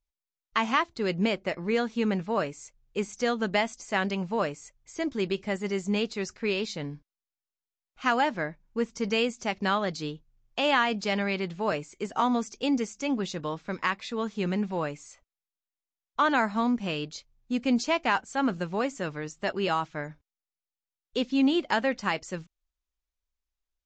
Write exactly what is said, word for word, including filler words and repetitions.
I have to admit that real human voice is still the best sounding voice, simply because it is nature's creation. However, with today's technology, A I-generated voice is almost indistinguishable from actual human voice. On our homepage, you can check out some of the voiceovers that we offer. If you need other types of